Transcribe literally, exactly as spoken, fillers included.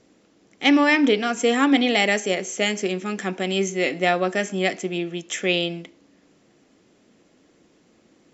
M O M did not say how many letters it had sent to inform companies that their workers needed to be retrained